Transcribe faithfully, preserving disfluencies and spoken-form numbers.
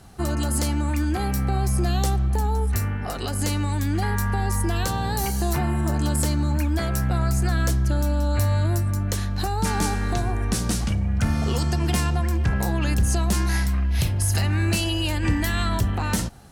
Odlazimo u nepoznato, odlazimo u nepoznato, odlazimo u nepoznato. Oh, oh. Lutam gradom, ulicom, sve mi je naopako.